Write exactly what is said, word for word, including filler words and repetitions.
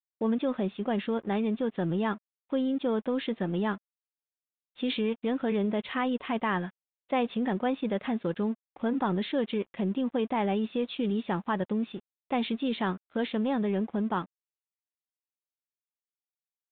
我们就很习惯说男人就怎么样，婚姻就都是怎么样。其实人和人的差异太大了，在情感关系的探索中，捆绑的设置肯定会带来一些去理想化的东西，但实际上和什么样的人捆绑，